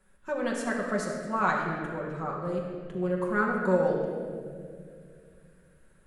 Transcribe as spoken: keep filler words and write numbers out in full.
I would not sacrifice a fly, he retorted hotly, to win a crown of gold.